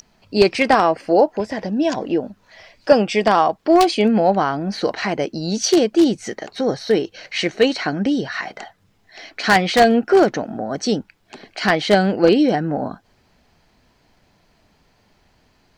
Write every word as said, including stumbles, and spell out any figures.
也知道佛菩萨的妙用，更知道波旬魔王所派的一切弟子的作祟是非常厉害的，产生各种魔境，产生违缘魔。